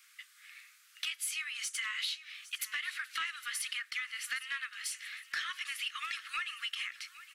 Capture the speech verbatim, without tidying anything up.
Get serious, Dash. It's better for five of us to get through this than none of us. Coughing is the only warning we get.